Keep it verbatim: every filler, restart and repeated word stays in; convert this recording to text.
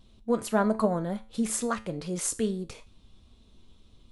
Once round the corner, he slackened his speed.